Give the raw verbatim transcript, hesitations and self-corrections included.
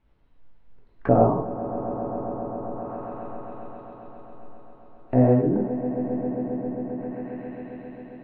K L